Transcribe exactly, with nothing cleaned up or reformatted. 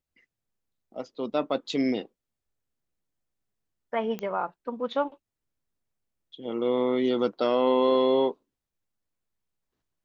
अस्त होता है पश्चिम में। सही जवाब। तुम पूछो। चलो ये बताओ,